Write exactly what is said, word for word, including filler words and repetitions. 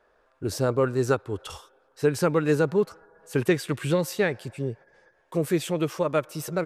le symbole des apôtres. C'est le symbole des apôtres, c'est le texte le plus ancien, qui est une confession de foi baptismale